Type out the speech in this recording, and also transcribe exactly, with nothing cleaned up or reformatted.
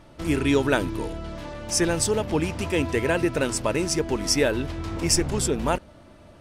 y Río Blanco. Se lanzó la política integral de transparencia policial y se puso en marcha